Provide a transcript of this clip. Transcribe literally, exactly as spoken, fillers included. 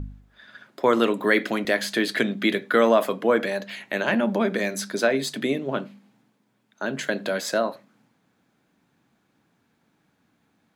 Poor little Gray Poindexters couldn't beat a girl off a boy band, and I know boy bands because I used to be in one. I'm Trent Darcell.